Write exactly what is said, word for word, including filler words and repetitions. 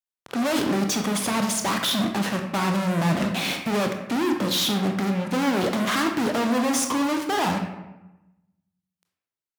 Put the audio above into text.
greatly to the satisfaction of her father and mother, who had feared that she would be very unhappy over this school affair.